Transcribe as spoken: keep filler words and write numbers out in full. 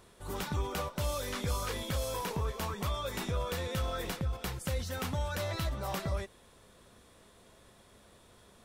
Futuro, oi, oi, oi, oi, oi, oi, oi. Seja moreno, oi.